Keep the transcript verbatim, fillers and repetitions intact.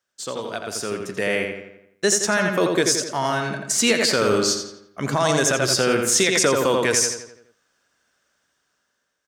solo episode today, this time focused on C X Os. I'm calling this episode C X O Focus.